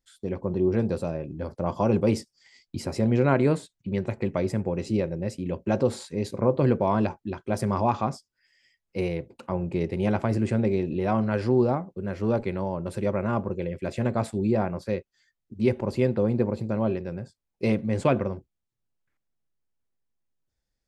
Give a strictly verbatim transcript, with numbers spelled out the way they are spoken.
de los contribuyentes, o sea, de los trabajadores del país. Y se hacían millonarios, y mientras que el país se empobrecía, ¿entendés? Y los platos es, rotos lo pagaban las, las clases más bajas, eh, aunque tenían la falsa ilusión de que le daban una ayuda, una ayuda que no, no servía para nada, porque la inflación acá subía, no sé, diez por ciento, veinte por ciento anual, ¿entendés? Eh, mensual, perdón.